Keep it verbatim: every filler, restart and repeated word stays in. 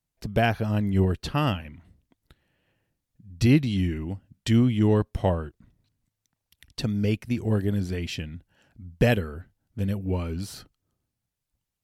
back on your time, did you do your part to make the organization better than it was